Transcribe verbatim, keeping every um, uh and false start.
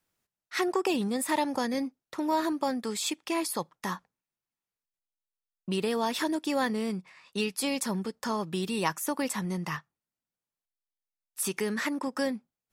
한국에 있는 사람과는 통화 한 번도 쉽게 할 수 없다. 미래와 현욱이와는 일주일 전부터 미리 약속을 잡는다. 지금 한국은